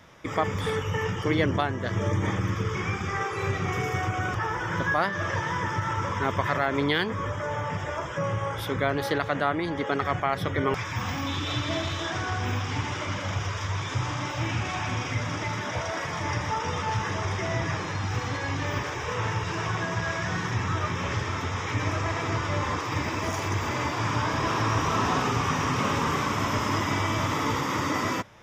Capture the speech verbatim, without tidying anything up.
K-pop Korean band. Ito pa, napakarami niyan. So gaano sila kadami, hindi pa nakapasok yung mga